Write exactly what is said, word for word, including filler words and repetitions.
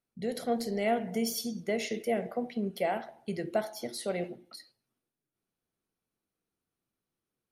Deux trentenaires décident d'acheter un camping-car et de partir sur les routes.